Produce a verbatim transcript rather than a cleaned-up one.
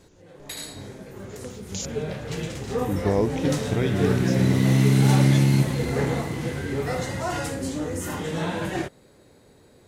Галкин проезд.